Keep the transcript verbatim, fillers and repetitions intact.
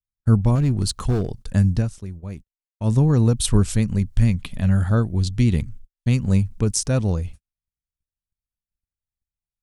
Her body was cold and deathly white, although her lips were faintly pink and her heart was beating, faintly but steadily.